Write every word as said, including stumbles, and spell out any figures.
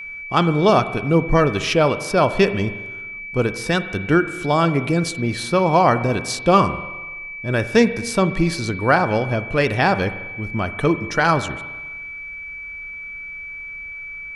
I'm in luck that no part of the shell itself hit me, but it sent the dirt flying against me so hard that it stung. And I think that some pieces of gravel have played havoc with my coat and trousers.